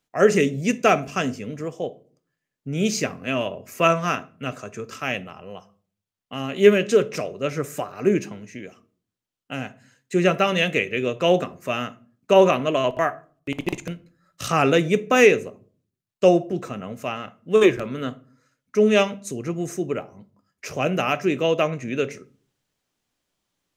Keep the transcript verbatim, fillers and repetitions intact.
而且一旦判刑之后，你想要翻案那可就太难了啊，因为这走的是法律程序啊。哎，就像当年给这个高岗翻案，高岗的老伴儿李立群喊了一辈子都不可能翻案，为什么呢？中央组织部副部长传达最高当局的旨